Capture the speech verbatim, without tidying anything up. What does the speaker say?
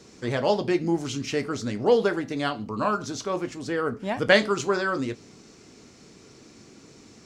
They had all the big movers and shakers, and they rolled everything out, and Bernard Zyskovich was there, and yeah. the bankers were there, and the